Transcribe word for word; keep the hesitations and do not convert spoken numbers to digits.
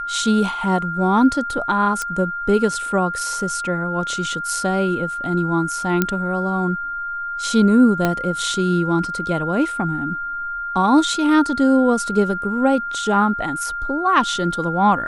She had wanted to ask the biggest frog's sister what she should say if anyone sang to her alone. She knew that if she wanted to get away from him, all she had to do was to give a great jump and splash into the water.